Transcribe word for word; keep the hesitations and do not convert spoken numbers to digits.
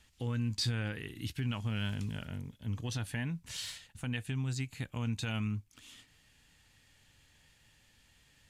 Und äh, ich bin auch ein, ein, ein großer Fan von der Filmmusik. Und ähm,